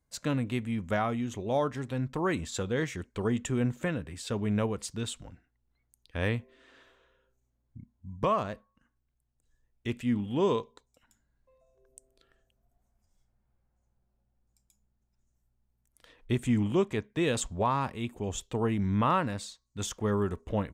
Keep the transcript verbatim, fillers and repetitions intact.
it's going to give you values larger than three. So there's your three to infinity. So we know it's this one. Okay. But if you look, if you look at this, y equals three minus the square root of zero point